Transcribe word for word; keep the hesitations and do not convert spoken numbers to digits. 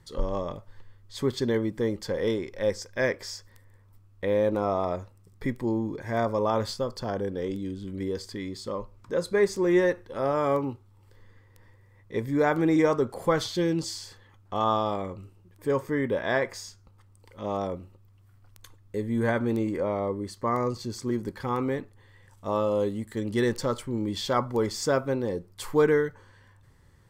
uh, switching everything to A X X, and uh, people have a lot of stuff tied in A using V S T. So that's basically it. Um, if you have any other questions, uh, feel free to ask. Uh, if you have any uh, response, just leave the comment. Uh, you can get in touch with me, Shopboy seven, at Twitter.